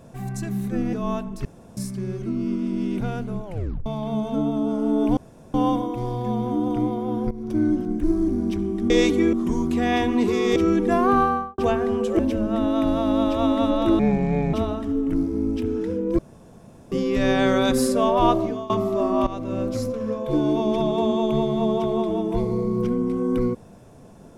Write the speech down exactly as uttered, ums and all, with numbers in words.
to feel your destiny alone. You who can hear you now and the heiress of your father's throne.